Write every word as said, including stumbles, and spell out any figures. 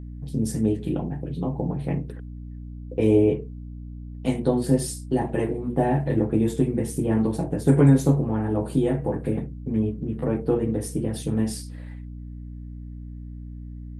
quince mil kilómetros, ¿no? Como ejemplo. Eh, entonces, la pregunta, eh, lo que yo estoy investigando, o sea, te estoy poniendo esto como analogía porque mi, mi proyecto de investigación es